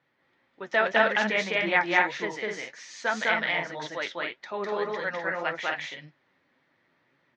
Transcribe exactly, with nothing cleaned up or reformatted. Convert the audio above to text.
Without, Without understanding, understanding the actual physics, physics some, some animals exploit total internal reflection,